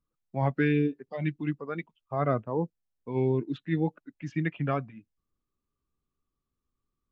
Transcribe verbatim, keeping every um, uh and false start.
वहां पे पानी पूरी पता नहीं कुछ खा रहा था वो, और उसकी वो किसी ने खिंडा दी।